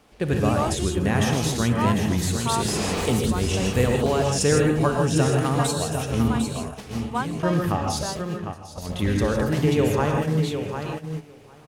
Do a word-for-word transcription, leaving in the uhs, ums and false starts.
Advised with national strength and resources. Information available at Sarah Partners dot com slash M T R. From CASA. Volunteers are everyday Ohioans.